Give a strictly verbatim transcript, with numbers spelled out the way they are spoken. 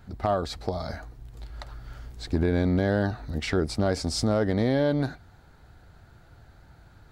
the power supply. Let's get it in there, make sure it's nice and snug and in.